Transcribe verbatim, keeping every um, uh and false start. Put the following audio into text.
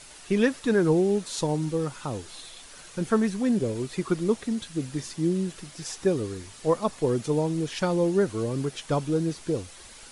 He lived in an old sombre house, and from his windows he could look into the disused distillery, or upwards along the shallow river on which Dublin is built.